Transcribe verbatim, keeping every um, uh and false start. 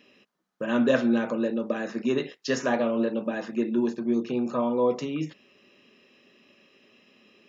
But I'm definitely not going to let nobody forget it, just like I don't let nobody forget Louis the Real King Kong Ortiz.